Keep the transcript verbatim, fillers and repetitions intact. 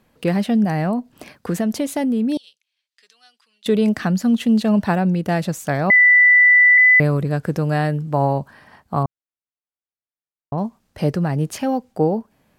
하셨나요? 구삼칠사 님이 그동안 굶주린 감성 충전 바랍니다 하셨어요. 네, 우리가 그동안 뭐 어, 어, 배도 많이 채웠고